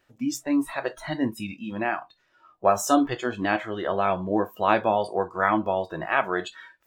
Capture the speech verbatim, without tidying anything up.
these things have a tendency to even out. While some pitchers naturally allow more fly balls or ground balls than average,